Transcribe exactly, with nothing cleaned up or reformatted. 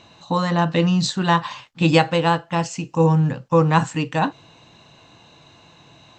de la península que ya pega casi con, con África.